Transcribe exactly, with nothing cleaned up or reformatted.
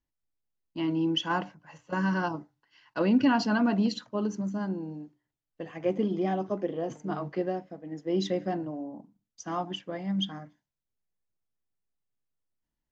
يعني مش عارفة باحسّها، أو يمكن عشان أنا ما ليش خالص مثلًا في الحاجات اللي ليها علاقة بالرسم أو كده، فبالنسبة لي شايفة إنه صعب شوية، مش عارفة.